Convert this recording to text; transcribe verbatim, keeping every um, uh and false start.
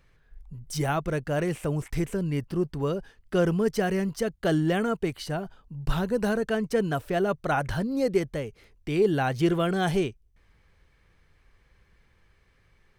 ज्या प्रकारे संस्थेचं नेतृत्व कर्मचाऱ्यांच्या कल्याणापेक्षा भागधारकांच्या नफ्याला प्राधान्य देतंय ते लाजिरवाणं आहे.